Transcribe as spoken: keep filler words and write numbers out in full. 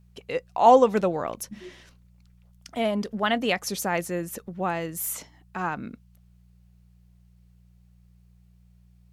all over the world. And one of the exercises was um,